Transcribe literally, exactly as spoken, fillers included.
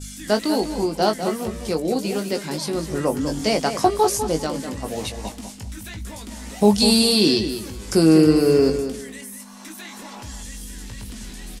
나도 그 나 별로 이렇게 옷 이런 데 관심은 별로 없는데 나 컨버스 매장 좀 가보고 싶어. 거기 그